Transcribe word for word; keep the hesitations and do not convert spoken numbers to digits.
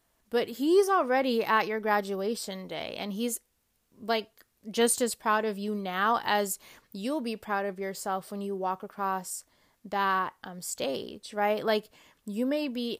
But he's already at your graduation day, and he's like just as proud of you now as you'll be proud of yourself when you walk across that um stage, right? Like, you may be